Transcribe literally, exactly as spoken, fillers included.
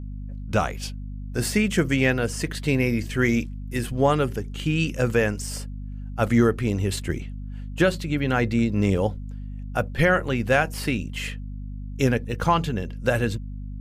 Date. The Siege of Vienna, sixteen eighty-three, is one of the key events of European history. Just to give you an idea, Neil, apparently that siege in a, a continent that has